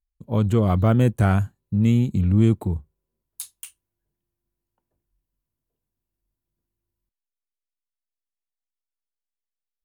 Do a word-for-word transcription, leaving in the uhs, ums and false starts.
ọjọ́ Àbámẹ́ta ní ìlú Èkó.